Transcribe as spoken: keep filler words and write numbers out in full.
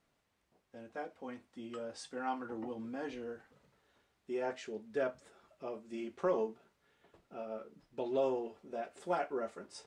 And at that point, the uh, spherometer will measure the actual depth of the probe uh, below that flat reference.